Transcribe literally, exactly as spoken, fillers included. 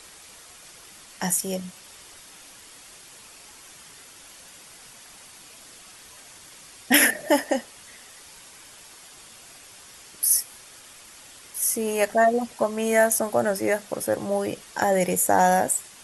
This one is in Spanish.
Así es. S- Sí, acá las comidas son conocidas por ser muy aderezadas.